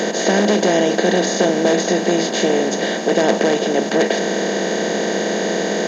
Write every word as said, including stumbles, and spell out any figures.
Sandra Denny could have sung most of these tunes without breaking a brick.